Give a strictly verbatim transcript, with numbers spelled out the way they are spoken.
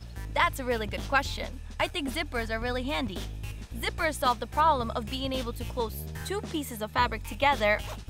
That's a really good question. I think zippers are really handy. Zippers solve the problem of being able to close two pieces of fabric together